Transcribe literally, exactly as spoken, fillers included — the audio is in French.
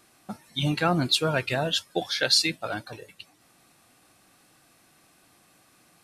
Il incarne un tueur à gages pourchassé par un collègue.